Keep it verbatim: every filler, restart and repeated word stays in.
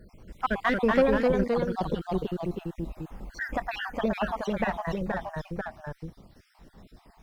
ก็ยังก็ยังก็ยังก็ยังจะไปจะไปแบบนั้นแบบนั้นแบบนั้น